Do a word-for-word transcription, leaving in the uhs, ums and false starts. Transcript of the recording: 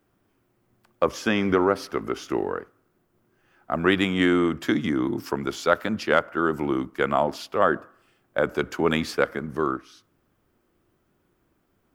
of seeing the rest of the story. I'm reading you to you from the second chapter of Luke, and I'll start at the twenty-second verse.